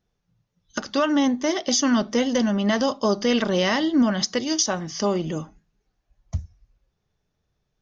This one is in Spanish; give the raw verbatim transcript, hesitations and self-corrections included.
Actualmente es un hotel denominado Hotel Real Monasterio San Zoilo.